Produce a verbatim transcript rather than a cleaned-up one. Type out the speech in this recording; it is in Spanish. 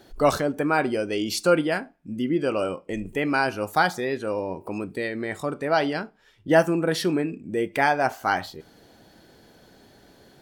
Coge el temario de historia, divídelo en temas o fases o como te mejor te vaya y haz un resumen de cada fase.